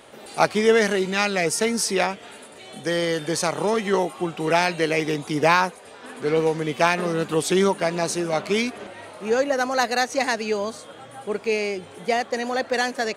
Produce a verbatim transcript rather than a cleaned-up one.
Aquí debe reinar la esencia del desarrollo cultural, de la identidad de los dominicanos, de nuestros hijos que han nacido aquí. Y hoy le damos las gracias a Dios porque ya tenemos la esperanza de